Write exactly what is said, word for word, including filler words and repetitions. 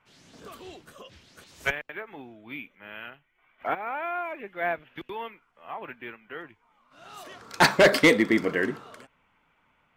Man, that move weak, man. Ah, you grab him, do him. I would have did him dirty. I can't do people dirty.